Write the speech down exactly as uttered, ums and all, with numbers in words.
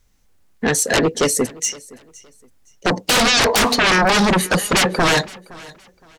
هسألك يا ستي. طب ايه هو أطول نهر في أفريقيا؟